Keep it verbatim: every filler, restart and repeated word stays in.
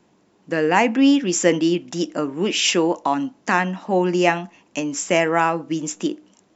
the library recently did a roadshow on Tan Howe Liang and Sarah Winstedt